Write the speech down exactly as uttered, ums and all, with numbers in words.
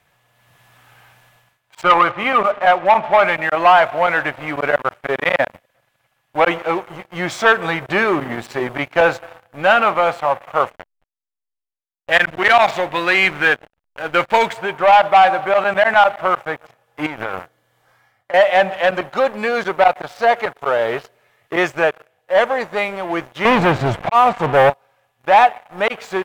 So if you, at one point in your life, wondered if you would ever fit in, well, you, you certainly do, you see, because none of us are perfect. And we also believe that the folks that drive by the building, they're not perfect either. And, and, and the good news about the second phrase is that everything with Jesus is possible. That makes it